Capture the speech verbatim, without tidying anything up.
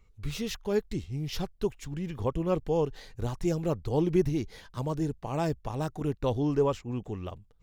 বিশেষ কয়েকটি হিংসাত্মক চুরির ঘটনার পর রাতে আমরা দল বেঁধে আমাদের পাড়ায় পালা করে টহল দেওয়া শুরু করলাম।